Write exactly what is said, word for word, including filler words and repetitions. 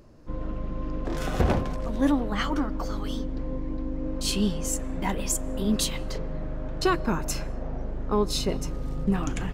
A little louder, Chloe. Jeez, that is ancient. Jackpot. Old shit. No,